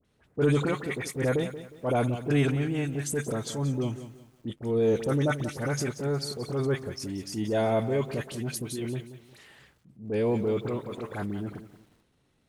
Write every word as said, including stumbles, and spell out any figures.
Pero yo creo que esperaré para nutrirme bien de este trasfondo y poder también aplicar a ciertas otras becas. Si, si ya veo que aquí no es posible, veo, veo otro, otro camino